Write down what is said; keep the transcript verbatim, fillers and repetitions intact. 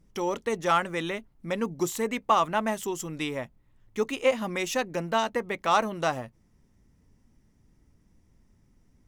Store 'ਤੇ ਜਾਣ ਵੇਲੇ ਮੈਨੂੰ ਗੁੱਸੇ ਦੀ ਭਾਵਨਾ ਮਹਿਸੂਸ ਹੁੰਦੀ ਹੈ ਕਿਉਂਕਿ ਇਹ ਹਮੇਸ਼ਾ ਗੰਦਾ ਅਤੇ ਬੇਕਾਰ ਹੁੰਦਾ ਹੈ।